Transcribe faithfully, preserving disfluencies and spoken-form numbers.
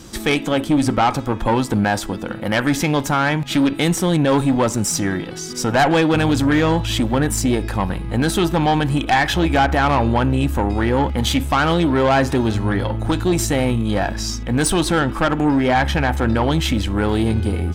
faked like he was about to propose to mess with her, and every single time she would instantly know he wasn't serious, so that way when it was real she wouldn't see it coming. And this was the moment he actually got down on one knee for real, and she finally realized it was real, quickly saying yes. And this was her incredible reaction after knowing she's really engaged.